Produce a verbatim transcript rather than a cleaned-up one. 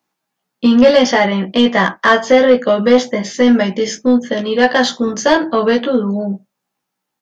Ingelesaren eta atzerriko beste zenbait hizkuntzen irakaskuntzan hobetu dugu.